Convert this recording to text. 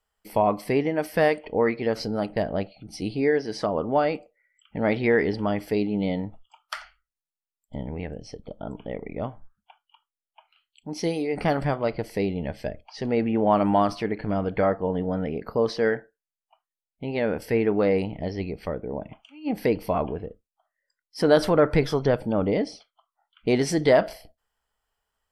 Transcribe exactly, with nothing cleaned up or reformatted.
fog fade-in effect, or you could have something like that. Like you can see here is a solid white, and right here is my fading in, and we have it set down. There we go. And see, you can kind of have like a fading effect. So maybe you want a monster to come out of the dark only when they get closer. And you can have it fade away as they get farther away. You can fake fog with it. So that's what our pixel depth node is. It is the depth.